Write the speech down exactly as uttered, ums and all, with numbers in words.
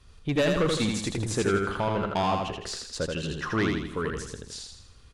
He then proceeds to consider common objects, such as a tree, for instance.